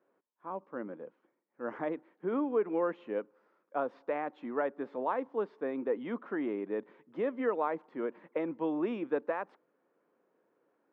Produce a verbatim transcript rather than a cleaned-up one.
How primitive, right? Who would worship a statue, right? This lifeless thing that you created, give your life to it, and believe that that's